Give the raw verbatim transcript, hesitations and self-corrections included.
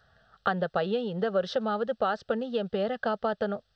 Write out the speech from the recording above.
அந்த பையன் இந்த வருஷமாவது பாஸ் பண்ணி என் பேரை காப்பாத்தணும்.